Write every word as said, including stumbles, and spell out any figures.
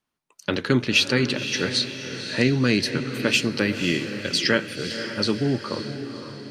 An accomplished stage actress, Hale made her professional debut at Stratford as a walk-on.